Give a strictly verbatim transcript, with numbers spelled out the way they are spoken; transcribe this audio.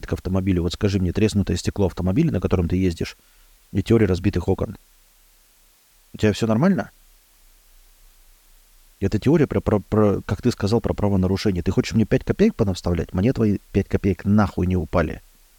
к автомобилю. Вот скажи мне, треснутое стекло автомобиля, на котором ты ездишь, и теория разбитых окон. У тебя все нормально? Это теория, про, про, про, как ты сказал, про правонарушение. Ты хочешь мне пять копеек понавставлять? Мне твои пять копеек нахуй не упали.